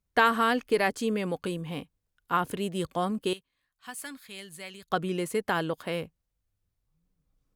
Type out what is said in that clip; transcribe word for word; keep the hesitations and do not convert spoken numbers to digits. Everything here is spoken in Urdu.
تاحال کراچی میں مقیم ہیں آفریدی قوم کے حسن خیل ذیلی قبیلے سے تعلق ہے ۔